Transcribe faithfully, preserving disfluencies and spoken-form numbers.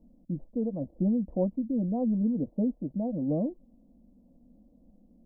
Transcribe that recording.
You stirred up my feeling, tortured me, and now you leave me to face this night alone?